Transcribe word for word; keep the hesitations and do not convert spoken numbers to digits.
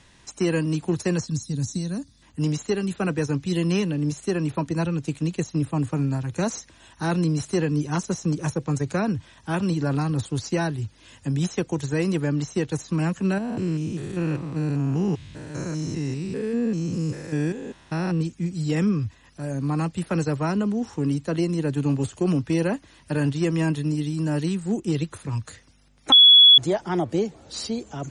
ministeran'ny kolotsaina sy ny serasera, ny ministeran'ny fanabeazam-pirenena, ny ministeran'ny fampianarana teknika sy ny fanofanana arak'asa, ary ny ministeran'ny asa sy ny asa-panjakana, ary ny lalàna sosialy. Misy ankoatr'izay ny avy amin'ny sehatra tsy miankina ny U I M manampy fanazavana moa ny Italiany Radio Don Bosco Mompera Randria miandry ny Rinarivo Eric Frank. Dia anabe sy